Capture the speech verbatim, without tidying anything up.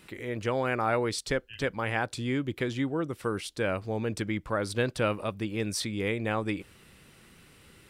and Joanne, I always tip tip my hat to you because you were the first uh, woman to be president of, of the N C A A. Now the